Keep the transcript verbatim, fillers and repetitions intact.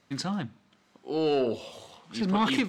in time. Oh, this is market